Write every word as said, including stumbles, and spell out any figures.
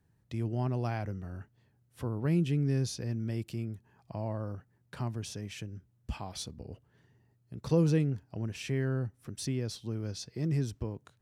Diowana Latimer, for arranging this and making our conversation possible. In closing, I want to share from C S Lewis in his book,